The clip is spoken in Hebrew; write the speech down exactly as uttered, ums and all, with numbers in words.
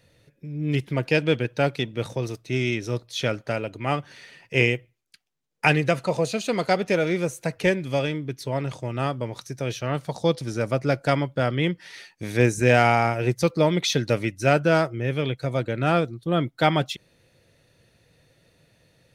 נתמקד בביתר, כי בכל זאת היא זאת שעלתה לגמר. אני דווקא חושב שמכבי תל אביב עשתה כן דברים בצורה נכונה, במחצית הראשונה לפחות, וזה עבד לה כמה פעמים, וזה הריצות לעומק של דוד זאדה, מעבר לקו הגנה, נתנו להם כמה